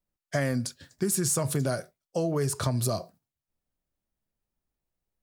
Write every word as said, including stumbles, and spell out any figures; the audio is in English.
And this is something that always comes up.